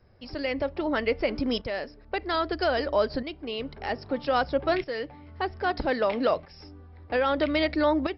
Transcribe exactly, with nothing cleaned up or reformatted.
a length of two hundred centimeters. But now the girl, also nicknamed as Gujarat's Rapunzel, has cut her long locks. Around a minute long bit